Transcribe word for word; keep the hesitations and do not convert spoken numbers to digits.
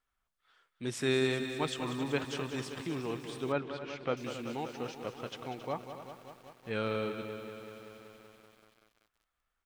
Mais c'est moi sur l'ouverture d'esprit où j'aurais plus de mal parce que je suis pas musulman, tu vois, je suis pas pratiquant ou quoi. Et euh,